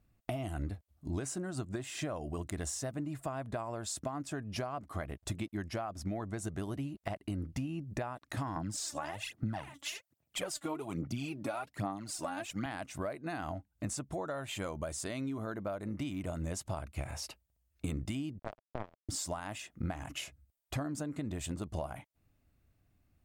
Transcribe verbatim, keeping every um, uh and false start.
And listeners of this show will get a seventy-five dollars sponsored job credit to get your jobs more visibility at Indeed.com slash match. Just go to Indeed.com slash match right now and support our show by saying you heard about Indeed on this podcast. Indeed slash match. Terms and conditions apply.